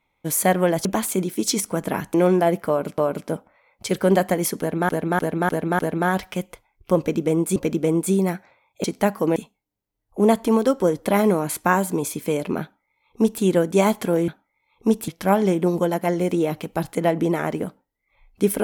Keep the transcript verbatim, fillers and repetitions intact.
Osservo la bassi edifici squadrati, non la ricordo, circondata di supermarket, pompe di benzina, di benzina e città come... Un attimo dopo il treno a spasmi si ferma. Mi tiro dietro il... mi tiro trolley lungo la galleria che parte dal binario. Di fronte